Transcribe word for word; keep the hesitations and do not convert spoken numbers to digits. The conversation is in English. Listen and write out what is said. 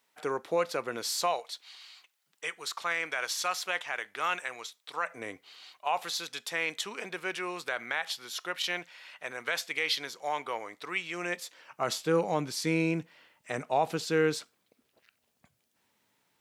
The reports of an assault. It was claimed that a suspect had a gun and was threatening. Officers detained two individuals that matched the description, and an investigation is ongoing. Three units are still on the scene, and officers